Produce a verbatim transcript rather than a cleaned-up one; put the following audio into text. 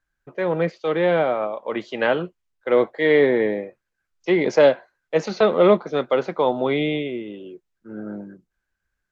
Una historia original, creo que sí, o sea, eso es algo que se me parece como muy, mm,